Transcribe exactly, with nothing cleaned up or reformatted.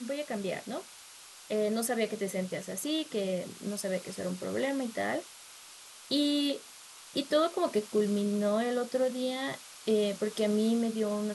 voy a cambiar, ¿no? Eh, no sabía que te sentías así, que no sabía que eso era un problema y tal. Y, y todo como que culminó el otro día, eh, porque a mí me dio un